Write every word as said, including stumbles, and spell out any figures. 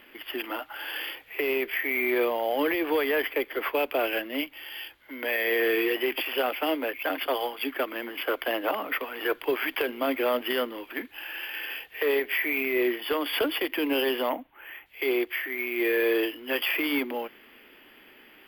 effectivement. Et puis, on les voyage quelques fois par année, mais il y a des petits-enfants maintenant qui sont rendus quand même un certain âge. On les a pas vus tellement grandir non plus. Et puis, disons, ça, c'est une raison. Et puis, euh, notre fille et mon